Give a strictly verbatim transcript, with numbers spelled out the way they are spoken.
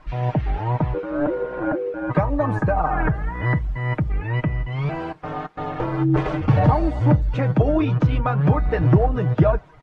Gangnam Style. 성숙해 보이지만 놀 땐 노는 여